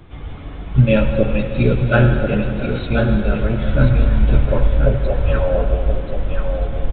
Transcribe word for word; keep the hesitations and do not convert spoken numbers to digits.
Me acometió tal precipitación de risas que por poco me ahogo.